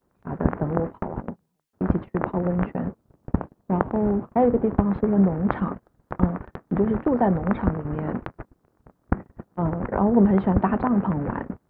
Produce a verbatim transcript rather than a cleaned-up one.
啊的，等我跑完了，一起去泡温泉。然后还有一个地方是一个农场，嗯，你就是住在农场里面，嗯，然后我们很喜欢搭帐篷玩，